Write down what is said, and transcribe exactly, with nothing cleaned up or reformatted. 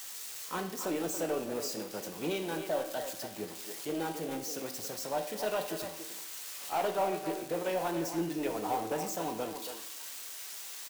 አንድ ሰው የመሰለውን የሚወስንበት ነው ይሄ እናንተ ያወጣችሁት ህግ ነው የእናንተ ሚኒስትሮች ተሰብስባችሁ ሰራችሁት አረጋዊ ገብረ ዮሐንስ ምንድነው የሆነው አሁን በዚህ ሰሞን በምርጫ